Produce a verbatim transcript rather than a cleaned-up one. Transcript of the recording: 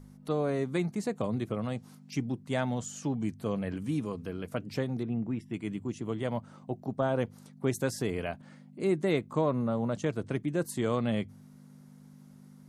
otto e venti secondi, però noi ci buttiamo subito nel vivo delle faccende linguistiche di cui ci vogliamo occupare questa sera, ed è con una certa trepidazione